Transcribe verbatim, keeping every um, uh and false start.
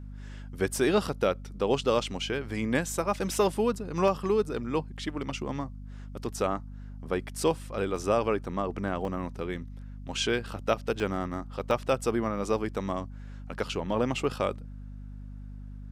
וצעיר החטאת דרוש דרש משה, והנה שרף, הם שרפו את זה, הם לא אכלו את זה, הם לא הקשיבו למה שהוא אמר. התוצאה, ויקצוף על אלעזר ועל איתמר בני אהרון הנותרים. משה חטף את הג'ננה, חטף את העצבים על אלעזר ואיתמר, על כך שהוא אמר להם משהו אחד,